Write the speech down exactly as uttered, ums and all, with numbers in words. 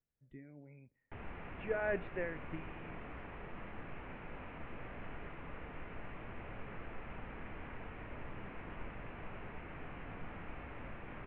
doing. Judge their deeds.